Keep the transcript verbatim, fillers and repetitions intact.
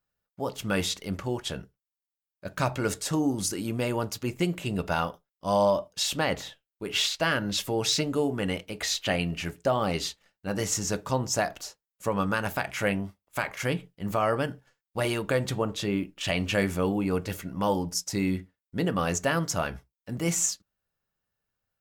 What's most important? A couple of tools that you may want to be thinking about are S M E D, which stands for Single Minute Exchange of Dies. Now, this is a concept from a manufacturing factory environment where you're going to want to change over all your different molds to minimize downtime. And this